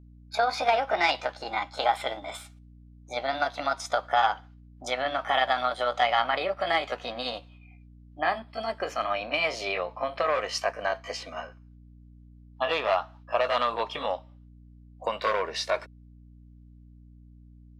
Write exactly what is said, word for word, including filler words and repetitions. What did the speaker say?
調子が良くない時な気がするんです。自分の気持ちとか自分の体の状態があまり良くない時に、なんとなくそのイメージをコントロールしたくなってしまう。あるいは体の動きもコントロールしたく